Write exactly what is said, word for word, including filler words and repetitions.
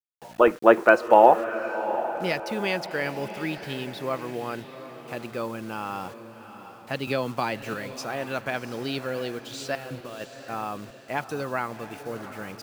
Like like best ball? Yeah, two-man scramble, three teams, whoever won had to go and uh, had to go and buy drinks. I ended up having to leave early, which is sad, but um, after the round, but before the drinks.